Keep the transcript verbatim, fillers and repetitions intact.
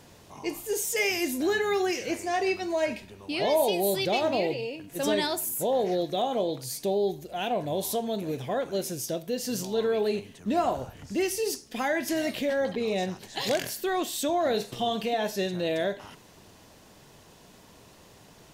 It's the same. It's literally. It's not even like. You haven't oh, seen well, Sleeping Donald. Beauty. Someone like, else. Oh well, Donald stole. I don't know. Someone with Heartless and stuff. This is literally no. This is Pirates of the Caribbean. Let's throw Sora's punk ass in there.